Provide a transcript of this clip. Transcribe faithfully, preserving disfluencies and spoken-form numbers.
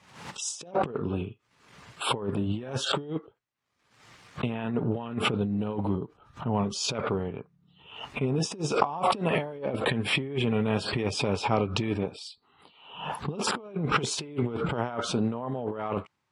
separately for the yes group and one for the no group. I want it separated. Okay, and this is often an area of confusion in S P S S, how to do this. Let's go ahead and proceed with perhaps a normal route of